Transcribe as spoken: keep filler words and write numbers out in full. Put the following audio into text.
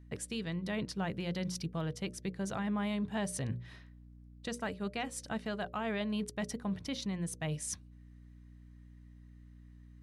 like Stephen, don't like the identity politics because I am my own person. Just like your guest, I feel that Aira needs better competition in the space.